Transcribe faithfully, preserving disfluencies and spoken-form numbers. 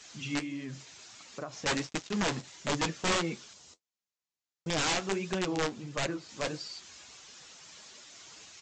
de pra série, esqueci o nome, mas ele foi nomeado e ganhou em vários, vários